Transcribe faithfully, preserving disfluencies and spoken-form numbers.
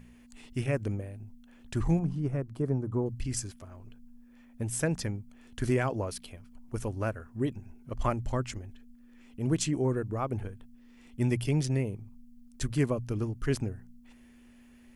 He had the man, to whom he had given the gold pieces found, and sent him to the outlaws' camp with a letter written upon parchment, in which he ordered Robin Hood, in the king's name, to give up the little prisoner.